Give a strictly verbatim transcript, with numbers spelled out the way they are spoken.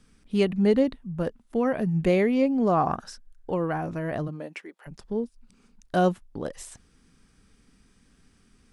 He admitted but for unvarying laws, or rather elementary principles, of bliss.